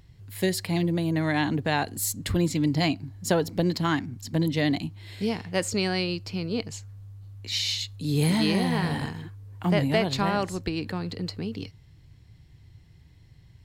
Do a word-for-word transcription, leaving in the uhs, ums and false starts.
first came to me in around about twenty seventeen. So it's been a time. It's been a journey. Yeah, that's nearly ten years. Shh, yeah. Yeah. Oh that, my God, that child would be going to intermediate.